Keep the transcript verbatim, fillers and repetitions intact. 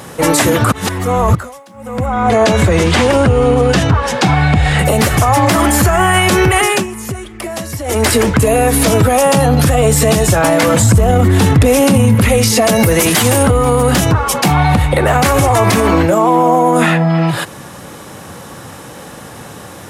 into cold, cold water for you. And although time may take us into different places, I will still be patient with you. And I hope you know